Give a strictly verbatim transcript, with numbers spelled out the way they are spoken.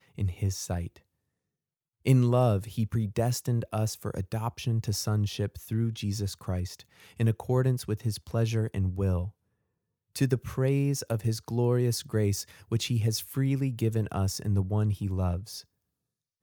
in his sight. In love, he predestined us for adoption to sonship through Jesus Christ, in accordance with his pleasure and will, to the praise of his glorious grace, which he has freely given us in the one he loves.